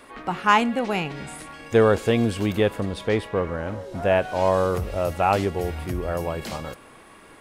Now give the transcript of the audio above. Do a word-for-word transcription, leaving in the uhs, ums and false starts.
Behind the Wings. There are things we get from the space program that are uh, valuable to our life on Earth.